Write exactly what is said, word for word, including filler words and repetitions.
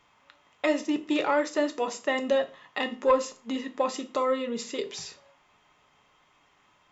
S D P R stands for Standard and Poor's Depository Receipts.